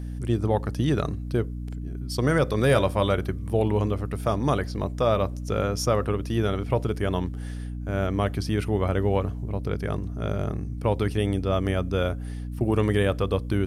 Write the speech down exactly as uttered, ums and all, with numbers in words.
vrida tillbaka tiden. Typ, som jag vet om det i alla fall är det typ Volvo hundrafyrtiofem liksom, att det är att eh, servitör över tiden. Vi pratade lite grann om eh, Marcus Iverskog här igår och pratade lite grann. Eh, pratade vi kring det där med eh, forum och grejer att det har dött ut